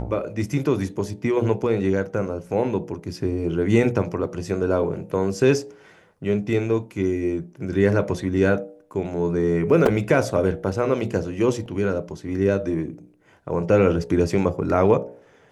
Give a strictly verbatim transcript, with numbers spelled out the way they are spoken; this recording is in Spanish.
va- distintos dispositivos no pueden llegar tan al fondo porque se revientan por la presión del agua. Entonces, yo entiendo que tendrías la posibilidad como de, bueno, en mi caso, a ver, pasando a mi caso, yo si tuviera la posibilidad de aguantar la respiración bajo el agua,